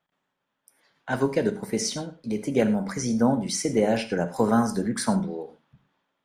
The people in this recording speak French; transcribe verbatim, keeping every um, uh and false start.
Avocat de profession, il est également président du C D H de la province de Luxembourg.